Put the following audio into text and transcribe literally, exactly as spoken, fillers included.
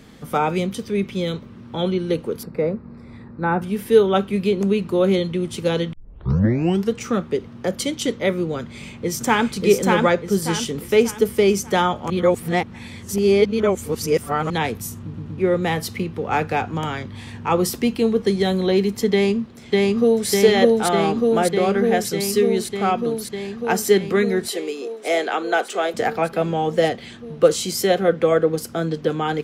five A M to three P M, only liquids, okay? Now, if you feel like you're getting weak, go ahead and do what you got to do. The trumpet. Attention, everyone. It's time to get it's in time, the right position. Time, face to face down on your nights. Your match, people. I got mine. I was speaking with a young lady today who said um, my daughter has some serious problems. I said, bring her to me. And I'm not trying to act like I'm all that, but she said her daughter was under demonic